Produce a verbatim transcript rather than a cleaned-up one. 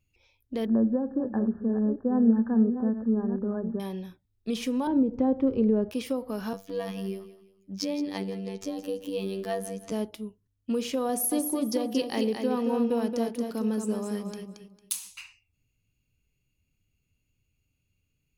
Dada zake alisherehekea miaka mitatu ya ndoa jana. Mishumaa mitatu iliwakishwa kwa hafla hiyo. Jane aliniletea keki yenye ngazi tatu. Mwisho wa siku Jackie alipewa ng'ombe watatu kama zawadi.